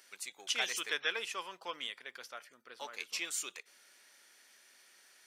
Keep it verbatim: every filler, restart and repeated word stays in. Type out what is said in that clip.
Cu cinci sute de lei și o vând cu o mie. Cred că ăsta ar fi un preț ok, mai rezonat. cinci sute.